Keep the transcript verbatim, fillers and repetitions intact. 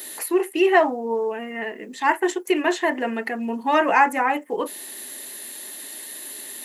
مكسور فيها ومش عارفة شُفتِ المشهد لمّا كان منهار وقعد يعيط في أوضته